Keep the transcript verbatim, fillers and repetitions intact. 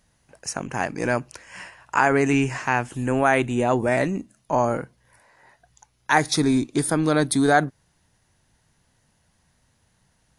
sometime, you know. I really have no idea when, or actually if I'm gonna do that.